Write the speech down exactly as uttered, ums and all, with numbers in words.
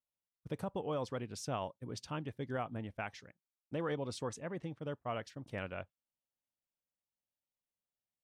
With a couple oils ready to sell, it was time to figure out manufacturing. They were able to source everything for their products from Canada.